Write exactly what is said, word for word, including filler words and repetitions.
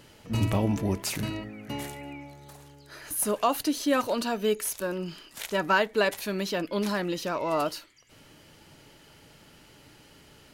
in Baumwurzel. So oft ich hier auch unterwegs bin, der Wald bleibt für mich ein unheimlicher Ort.